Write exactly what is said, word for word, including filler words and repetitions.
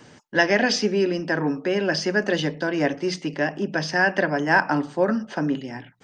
La Guerra Civil interrompé la seva trajectòria artística i passà a treballar al forn familiar.